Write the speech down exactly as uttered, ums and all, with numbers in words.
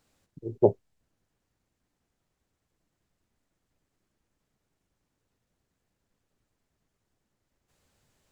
Bom,